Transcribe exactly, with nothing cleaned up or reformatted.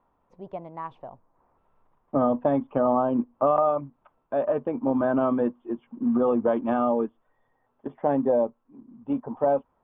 weekend in Nashville? Uh, thanks, Caroline. Um, I, I think momentum, it's, it's really right now is just trying to decompress